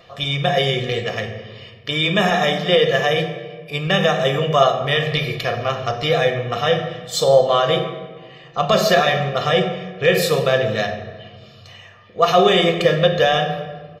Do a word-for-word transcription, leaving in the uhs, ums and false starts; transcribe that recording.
qiimo ayay leedahay qiimaha ay leedahay innaga ayuunba meel dhigi karna haddii aynu nahay Soomaali amba se aynu nahay reer Somaliland waxa weeye kelmadan